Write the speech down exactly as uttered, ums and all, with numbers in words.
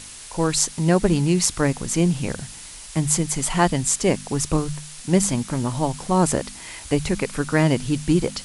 Of course, nobody knew Sprague was in here, and since his hat and stick was both missing from the hall closet, they took it for granted he'd beat it.